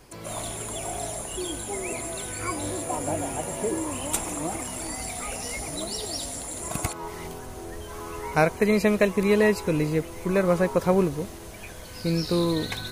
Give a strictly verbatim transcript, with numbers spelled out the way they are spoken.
আরেকটা জিনিস আমি কালকে রিয়েলাইজ করলি যে ফুলের ভাষায় কথা বলবো কিন্তু